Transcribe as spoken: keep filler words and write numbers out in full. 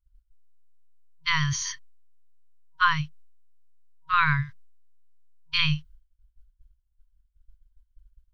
S I R A